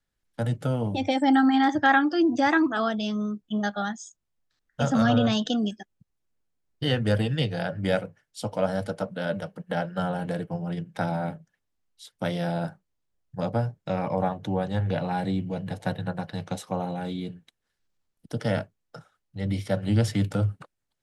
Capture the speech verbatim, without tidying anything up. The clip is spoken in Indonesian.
Kan itu Ya kayak fenomena sekarang tuh jarang tahu ada yang tinggal kelas. Ya uh, semuanya uh, dinaikin gitu. ya biar ini kan, biar sekolahnya tetap da- dapat dana lah dari pemerintah supaya apa uh, orang tuanya nggak lari buat daftarin anaknya ke sekolah lain. Itu kayak menyedihkan juga sih itu.